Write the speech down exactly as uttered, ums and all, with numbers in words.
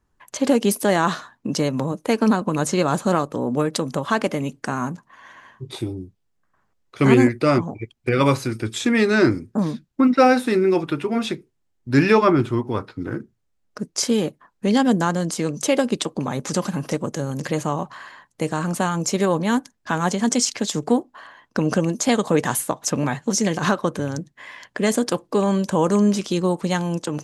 체력이 있어야 이제 뭐 퇴근하거나 집에 와서라도 뭘 좀 더 하게 되니까. 그치. 그러면 나는, 일단 어, 내가 봤을 때 취미는 응, 혼자 할 수 있는 것부터 조금씩 늘려가면 좋을 것 같은데. 그치. 왜냐면 나는 지금 체력이 조금 많이 부족한 상태거든. 그래서 내가 항상 집에 오면 강아지 산책시켜주고, 그럼, 그러면 책을 거의 다 써. 정말. 소진을 다 하거든. 그래서 조금 덜 움직이고 그냥 좀